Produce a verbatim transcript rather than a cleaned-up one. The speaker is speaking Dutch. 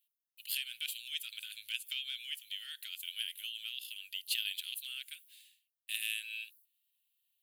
op een gegeven moment best wel moeite had met uit mijn bed komen en moeite om die workout te doen. Maar ja, ik wilde wel gewoon die challenge afmaken. En